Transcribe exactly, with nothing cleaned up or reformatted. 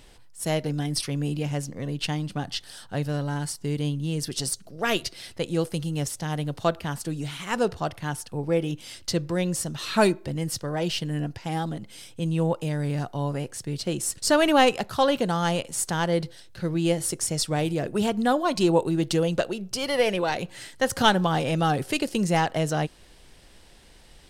Sadly, mainstream media hasn't really changed much over the last thirteen years, which is great that you're thinking of starting a podcast, or you have a podcast already, to bring some hope and inspiration and empowerment in your area of expertise. So anyway, a colleague and I started Career Success Radio. We had no idea what we were doing, but we did it anyway. That's kind of my M O. Figure things out as I